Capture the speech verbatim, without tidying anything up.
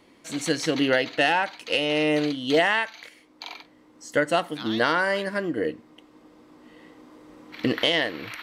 And says he'll be right back, and Yak starts off with nine hundred. An N.